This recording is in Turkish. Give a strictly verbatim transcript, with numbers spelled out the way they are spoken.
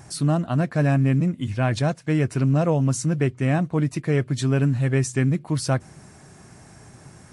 sunan ana kalemlerinin ihracat ve yatırımlar olmasını bekleyen politika yapıcıların heveslerini kursak